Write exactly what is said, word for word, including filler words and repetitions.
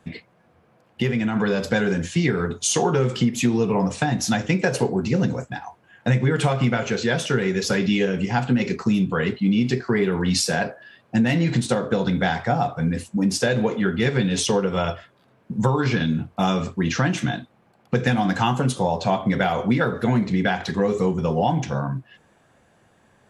giving a number that's better than feared sort of keeps you a little bit on the fence. And I think that's what we're dealing with now. I think we were talking about just yesterday, this idea of you have to make a clean break. You need to create a reset, and then you can start building back up. And if instead what you're given is sort of a version of retrenchment, but then on the conference call talking about we are going to be back to growth over the long term,